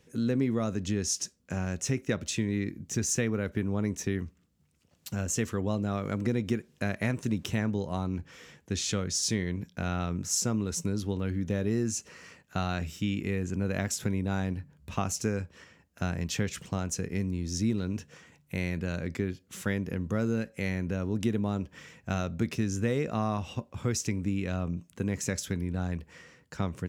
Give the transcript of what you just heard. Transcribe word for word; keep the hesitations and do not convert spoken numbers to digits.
let me rather just uh, take the opportunity to say what I've been wanting to uh, say for a while now. I'm going to get uh, Anthony Campbell on the show soon. Um, some listeners will know who that is. Uh, he is another Acts twenty-nine pastor uh, and church planter in New Zealand, and uh, a good friend and brother, and uh, we'll get him on uh, because they are ho- hosting the um, the next Acts twenty-nine conference